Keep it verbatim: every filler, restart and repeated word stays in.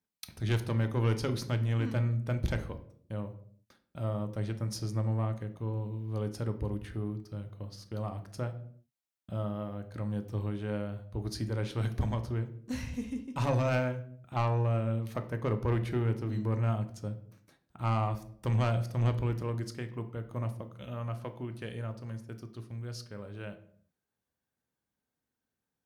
takže v tom jako velice usnadnili hmm. ten, ten přechod. Jo. Uh, takže ten seznamovák jako velice doporučuji, to je jako skvělá akce. Uh, kromě toho, že pokud si ji teda člověk pamatuje, ale, ale fakt jako doporučuji, je to výborná akce. A v tomhle, v tomhle politologický klub jako na, fak, na fakultě i na tom institutu funguje skvěle, že